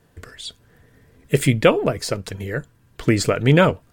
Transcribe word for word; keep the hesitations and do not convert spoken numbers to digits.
If you don't like something here, please let me know.